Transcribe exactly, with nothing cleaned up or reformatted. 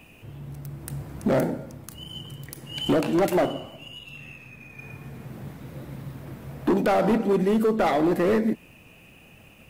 Đấy. Nó rất mỏng. Chúng ta biết nguyên lý cấu tạo như thế